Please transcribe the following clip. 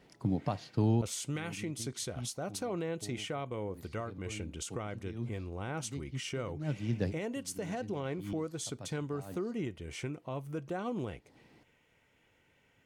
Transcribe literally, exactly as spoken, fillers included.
A smashing success. That's how Nancy Chabot of the DART mission described it in last week's show. And it's the headline for the September thirtieth edition of the Downlink.